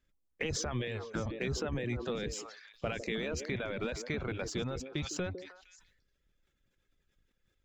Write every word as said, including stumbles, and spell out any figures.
Esa merito, esa merito es. Para que veas que la verdad es que relacionas pizza